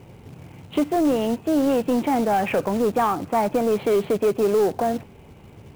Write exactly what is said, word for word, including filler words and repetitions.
十四名技艺精湛的手工艺匠，在健力士世界纪录关